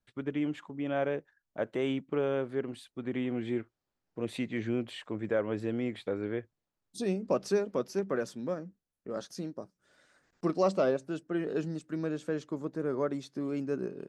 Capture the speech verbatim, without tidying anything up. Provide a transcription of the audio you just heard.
poderíamos combinar a- até ir para vermos se poderíamos ir para um sítio juntos, convidar mais amigos, estás a ver? Sim, pode ser, pode ser, parece-me bem. Eu acho que sim, pá. Porque lá está, estas pri- as minhas primeiras férias que eu vou ter agora, isto ainda